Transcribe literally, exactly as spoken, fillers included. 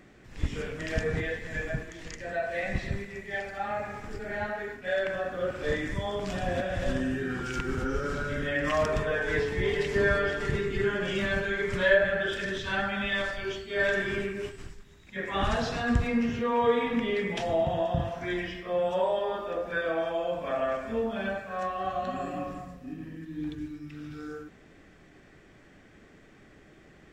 Die Vermehrte Werten natürlich mit der Menschen, die wir erfahren, zu der Hand im Pneuma durch die Moment. In der Norden der Gespräche, die Ironie durch Pneuma, durch die Samine, durch die Arie, gepassen την ζωή ημών, Χριστό το Θεό παρακούμεθα.